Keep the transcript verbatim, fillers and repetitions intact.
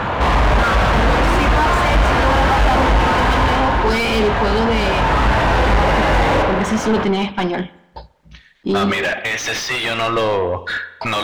Si pasé, si no lo pasamos fue el juego de... porque ese solo tenía en español. Y... no, mira, ese sí yo no lo, no